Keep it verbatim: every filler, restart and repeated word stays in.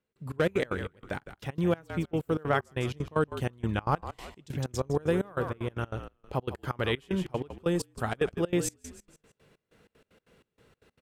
gray area with that. Can you ask people for their vaccination card? Can you not? It depends on where they are. Are they in a public accommodation, public place, private place?